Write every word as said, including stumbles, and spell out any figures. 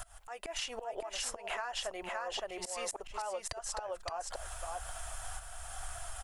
I guess she won't want to sling hash anymore when she sees the pile of dust I've got.